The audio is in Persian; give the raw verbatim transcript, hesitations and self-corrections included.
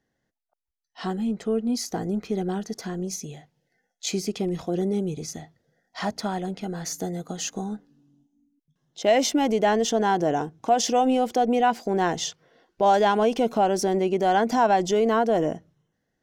همه اینطور نیستن. این پیرمرد تمیزیه. چیزی که میخوره نمیریزه. حتی الان که مسته نگاش کن. چشم دیدنشو ندارم. کاش رو میافتاد میرفت خونش. با آدمایی که کار و زندگی دارن توجهی نداره.